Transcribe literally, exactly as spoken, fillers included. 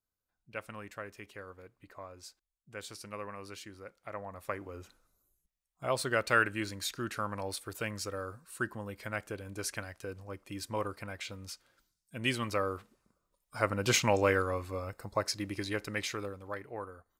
definitely try to take care of it, because that's just another one of those issues that I don't want to fight with. I also got tired of using screw terminals for things that are frequently connected and disconnected, like these motor connections. And these ones are have an additional layer of uh, complexity because you have to make sure they're in the right order.